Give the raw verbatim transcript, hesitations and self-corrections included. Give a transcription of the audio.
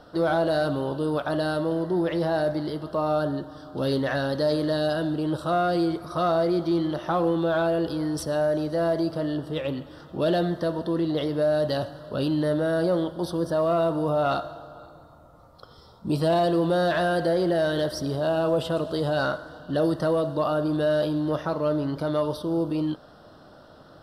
على موضوع على موضوعها بالإبطال، وإن عاد إلى أمر خارج, خارج حرم على الإنسان ذلك الفعل ولم تبطل العبادة وإنما ينقص ثوابها. مثال ما عاد إلى نفسها وشرطها: لو توضأ بماء محرم كمغصوب